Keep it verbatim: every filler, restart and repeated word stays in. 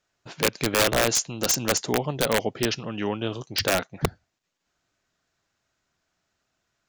wird gewährleisten, dass Investoren der Europäischen Union den Rücken stärken.